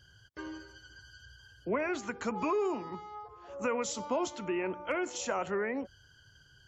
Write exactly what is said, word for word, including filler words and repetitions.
Where's the kaboom? There was supposed to be an earth-shattering...